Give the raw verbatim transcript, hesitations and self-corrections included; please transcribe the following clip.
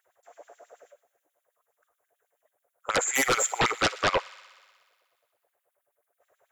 афина сколько там